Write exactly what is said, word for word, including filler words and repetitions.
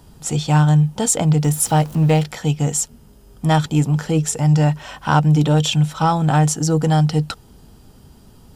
siebzig Jahren das Ende des Zweiten Weltkrieges. Nach diesem Kriegsende haben die deutschen Frauen als sogenannte